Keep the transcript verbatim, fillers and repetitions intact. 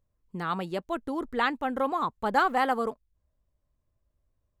நாம எப்போ tour plan பண்றோமோ அப்பதான் வேல வரும்.